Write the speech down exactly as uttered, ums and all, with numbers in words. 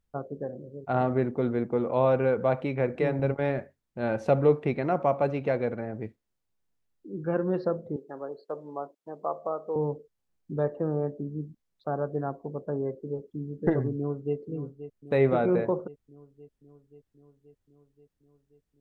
साथ ही करेंगे बिल्कुल। हाँ बिल्कुल बिल्कुल। और बाकी घर के अंदर हम्म। में अ, सब लोग ठीक है ना? पापा जी क्या कर रहे हैं अभी? घर में सब ठीक है भाई, सब मस्त है। पापा तो बैठे हुए हैं टीवी, सारा दिन आपको पता ही है कि टीवी पे कभी न्यूज़ देख ली, सही क्योंकि बात है। उनको